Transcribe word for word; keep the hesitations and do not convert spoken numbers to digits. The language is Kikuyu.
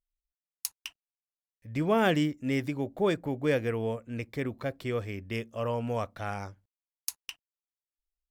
Diwali nĩ thigũkũ ĩkũngũyagĩrwo nĩ kĩruka kĩa ũhĩndĩ oro mwaka.